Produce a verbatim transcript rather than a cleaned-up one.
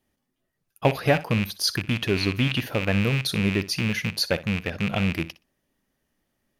Auch Herkunftsgebiete sowie die Verwendung zu medizinischen Zwecken werden angegeben.